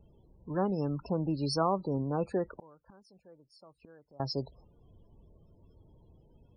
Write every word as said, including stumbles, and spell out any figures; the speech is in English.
Rhenium can be dissolved in nitric or concentrated sulfuric acid.